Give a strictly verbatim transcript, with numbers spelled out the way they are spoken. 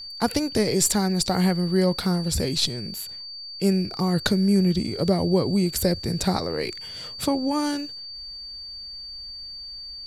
I think that it's time to start having real conversations in our community about what we accept and tolerate. For one,